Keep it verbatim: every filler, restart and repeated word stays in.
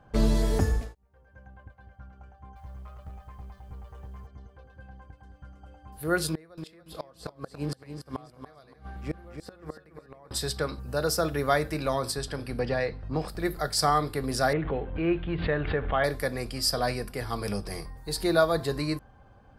Viewers, naval ships और submarines में इस्तेमाल होने वाले यूनिवर्सल वर्टिकल लॉन्च सिस्टम दरअसल रिवायती लॉन्च सिस्टम की बजाय मुख्तलिफ अकसाम के मिसाइल को एक ही सेल से फायर करने की सलाहियत के हामिल होते हैं। इसके अलावा जदीद